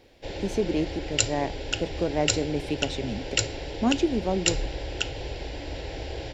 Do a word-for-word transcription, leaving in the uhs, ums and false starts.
i segreti per, per correggerle efficacemente. Ma oggi vi voglio